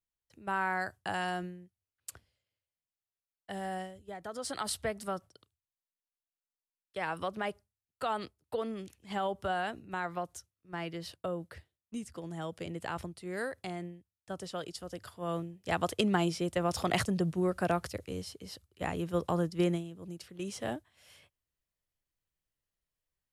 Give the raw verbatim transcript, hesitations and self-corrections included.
Maar um, uh, ja, dat was een aspect wat, ja, wat mij kan, kon helpen, maar wat mij dus ook niet kon helpen in dit avontuur. En dat is wel iets wat ik gewoon, ja, wat in mij zit en wat gewoon echt een de boer karakter is. Is ja, je wilt altijd winnen en je wilt niet verliezen.